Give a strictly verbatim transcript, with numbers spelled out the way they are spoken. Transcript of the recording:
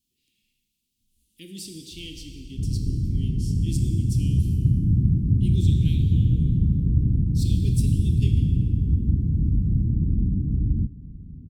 Every single chance you can get to score points, it's going to be tough. Eagles are at home, so I'm going to pick